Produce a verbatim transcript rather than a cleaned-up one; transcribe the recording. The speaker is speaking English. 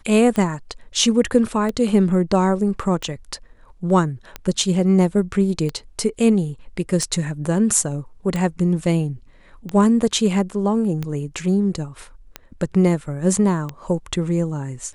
Ere that, she would confide to him her darling project, one that she had never breathed to any, because to have done so would have been vain, one that she had longingly dreamed of, but never, as now, hoped to realize.